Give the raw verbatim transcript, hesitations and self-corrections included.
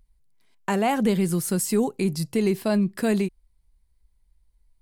À l'ère des réseaux sociaux et du téléphone collé,